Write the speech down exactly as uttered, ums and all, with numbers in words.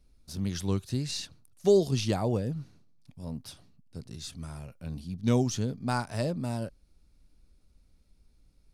het mislukt is. Volgens jou, hè. Want dat is maar een hypnose. Maar, hè, maar